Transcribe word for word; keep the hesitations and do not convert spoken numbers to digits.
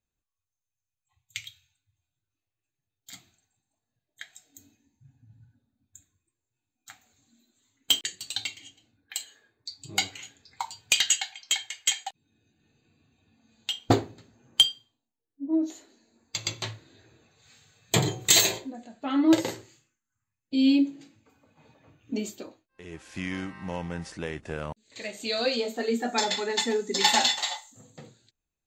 La tapamos y listo. A few moments later. Creció y está lista para poder ser utilizada.